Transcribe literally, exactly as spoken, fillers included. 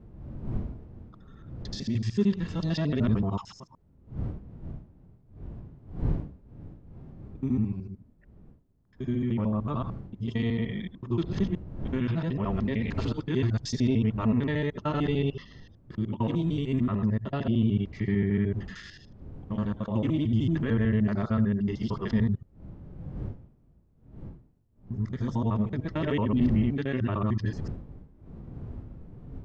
음, 그 영화가 이게 로드트립을 하는 영화인데 가족들이 같이 막내딸이 그 어린이인 막내딸이 그 어린이 미대를 나가는 얘기거든. 그래서 막내딸이 어린이 미대를 나가게 됐어.